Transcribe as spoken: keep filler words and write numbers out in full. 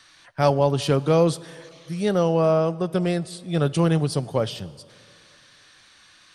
how well the show goes. You know, uh, let the man, you know, join in with some questions.